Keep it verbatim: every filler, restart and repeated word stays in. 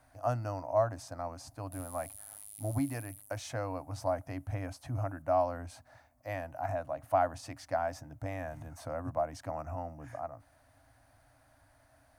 unknown artists, and I was still doing like, when we did a, a show, it was like they pay us two hundred dollars, and I had like five or six guys in the band, and so everybody's going home with, I don't